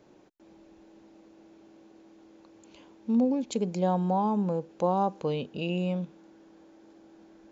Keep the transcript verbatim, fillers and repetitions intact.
мультик для мамы папы и